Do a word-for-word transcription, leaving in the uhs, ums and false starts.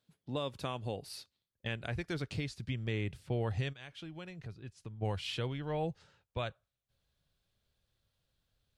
love Tom Hulce. And I think there's a case to be made for him actually winning because it's the more showy role. But